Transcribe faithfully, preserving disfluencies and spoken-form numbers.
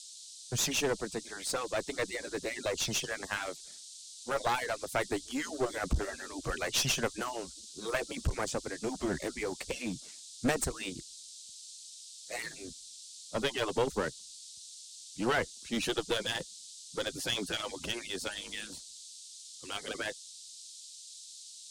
So she should have protected herself. I think at the end of the day, like, she shouldn't have relied on the fact that you were going to put her in an Uber. Like, she should have known, let me put myself in an Uber and be okay mentally. And I think y'all are both right. You're right. She should have done that. But at the same time, what Katie is saying is, I'm not going to bet.